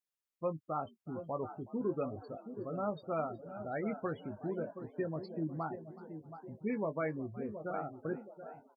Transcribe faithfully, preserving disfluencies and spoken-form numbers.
fantástico para o futuro da nação. Nossa, da infraestrutura, temos que mais. O clima vai nos deixar